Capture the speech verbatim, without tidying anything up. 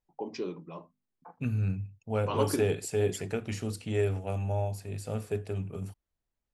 comme tu es blanc. Mhm. Ouais, ouais, Pendant que les c'est, c'est, c'est quelque chose qui est vraiment, c'est, c'est un fait,